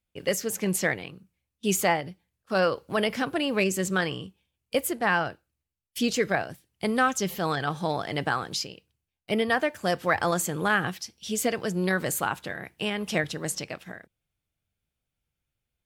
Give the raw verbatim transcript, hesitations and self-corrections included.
This was concerning. He said, quote, when a company raises money, it's about future growth and not to fill in a hole in a balance sheet. In another clip where Ellison laughed, he said it was nervous laughter and characteristic of her.